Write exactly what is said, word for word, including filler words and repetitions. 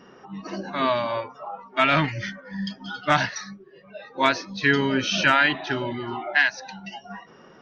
uh, alone, but was too shy to ask.